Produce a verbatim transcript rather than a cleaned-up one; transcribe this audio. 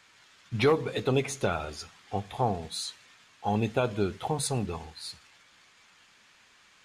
Job est en extase, en transe, en état de transcendance.